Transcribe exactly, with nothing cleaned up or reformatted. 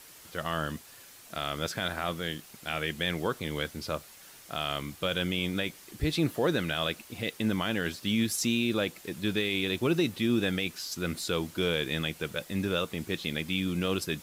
their arm. Um, that's kind of how they how they've been working with and stuff. Um, but I mean, like pitching for them now, like hit in the minors, do you see like do they like what do they do that makes them so good in like the in developing pitching? Like, do you notice a